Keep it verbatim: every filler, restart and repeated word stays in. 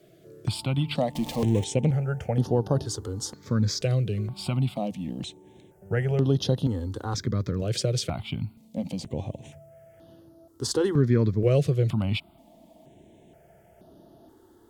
The study tracked a total of seven hundred twenty-four participants for an astounding seventy-five years, regularly checking in to ask about their life satisfaction and physical health. The study revealed a wealth of information